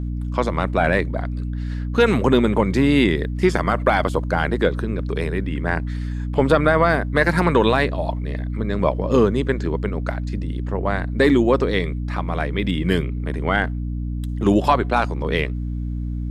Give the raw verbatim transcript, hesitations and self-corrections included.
เขาสามารถแปลได้อีกแบบนึงเพื่อนผมคนนึงเป็นคนที่ที่สามารถแปลประสบการณ์ที่เกิดขึ้นกับตัวเองได้ดีมากผมจำได้ว่าแม้กระทั่งมันโดนไล่ออกเนี่ยมันยังบอกว่าเออนี่เป็นถือว่าเป็นโอกาสที่ดีเพราะว่าได้รู้ว่าตัวเองทำอะไรไม่ดีหนึ่งหมายถึงว่ารู้ข้อผิดพลาดของตัวเอง